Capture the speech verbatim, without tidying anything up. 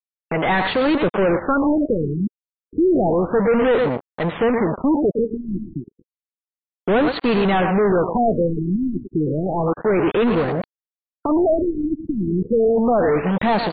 And actually, before the sun went down, two letters had been written and sent in two different languages. One speeding out of New York Harbor in the on its way to England, and the other in the sea to their mothers and passengers.